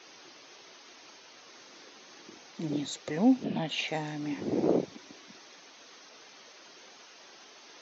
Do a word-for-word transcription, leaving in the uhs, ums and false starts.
Не сплю ночами.